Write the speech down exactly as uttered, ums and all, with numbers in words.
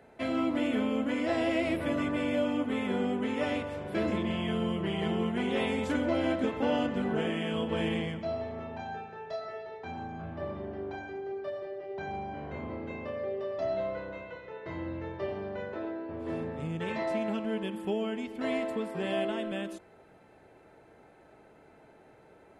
To work upon the railway. In eighteen forty-three, 'twas then I met